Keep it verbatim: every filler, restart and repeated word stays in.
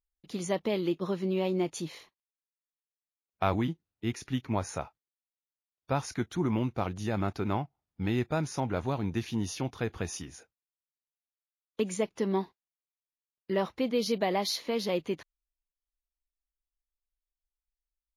qu'ils appellent les revenus I natifs. Ah oui, explique-moi ça. Parce que tout le monde parle d'I A maintenant, mais E P A M semble avoir une définition très précise. Exactement. Leur P D G Balazs Fejes a été